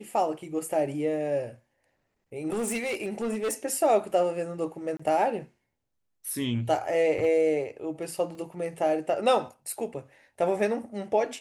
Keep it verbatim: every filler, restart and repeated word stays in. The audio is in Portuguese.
que fala que gostaria. Inclusive, inclusive esse pessoal que eu tava vendo no documentário, Sim. tá, é, é, o pessoal do documentário tá. Não, desculpa. Tava vendo um, um podcast